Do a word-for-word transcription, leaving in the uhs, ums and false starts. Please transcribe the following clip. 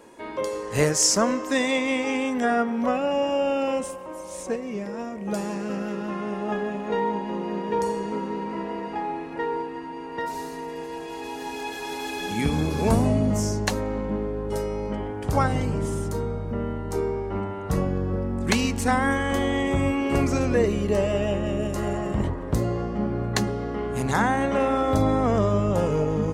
There's something I must say out loud. You once, twice, three times a lady, and I love